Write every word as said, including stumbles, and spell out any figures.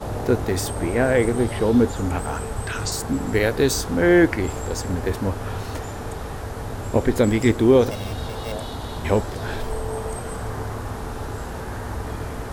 Das wäre eigentlich schon mal zum Herantasten, wäre das möglich, dass ich mir das mal, ob ich dann wirklich tue. Ich habe